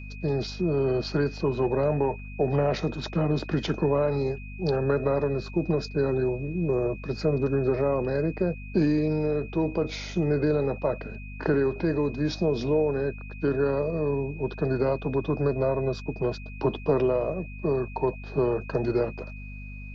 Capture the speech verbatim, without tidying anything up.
in sredstev za obrambo obnašati v skladu s pričakovanji mednarodne skupnosti ali predvsem Združenih držav Amerike, in to pač ne dela napake, ker je od tega odvisno zelo, ne, katerega od kandidatov bo tudi mednarodna skupnost podprla kot kandidata.